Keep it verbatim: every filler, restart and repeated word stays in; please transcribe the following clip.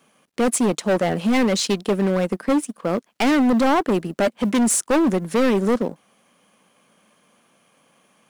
Betsy had told Aunt Hannah she had given away the crazy quilt and the doll baby, but had been scolded very little.